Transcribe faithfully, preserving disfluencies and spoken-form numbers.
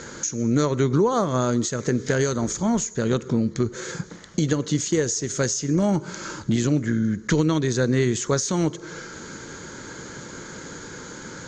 Son heure de gloire à une certaine période en France, période que l'on peut identifier assez facilement, disons du tournant des années soixante,